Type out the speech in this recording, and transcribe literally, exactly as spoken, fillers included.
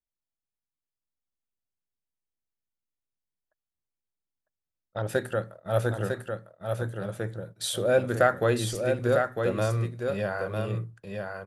على فكرة على على فكرة فكرة على فكرة على فكرة على السؤال فكرة بتاعك واي ستيك السؤال بتاعك ده واي ستيك تمام ده يعني. تمام يعني.